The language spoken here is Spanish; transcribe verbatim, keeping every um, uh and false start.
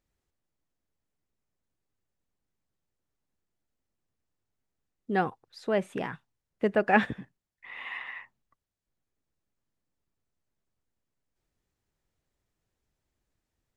No, Suecia. Te toca.